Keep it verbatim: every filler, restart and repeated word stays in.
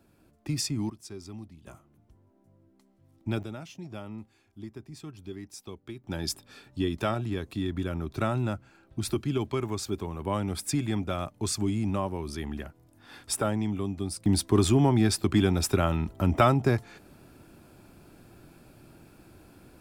Ti si urce zamudila. Na današnji dan, leta tisoč devetsto petnajst, je Italija, ki je bila nevtralna, vstopila v prvo svetovno vojno s ciljem, da osvoji nova ozemlja. S tajnim londonskim sporazumom je stopila na stran Antante,